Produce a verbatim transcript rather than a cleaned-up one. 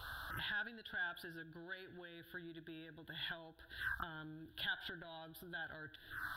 Having the traps is a great way for you to be able to help um, capture dogs that are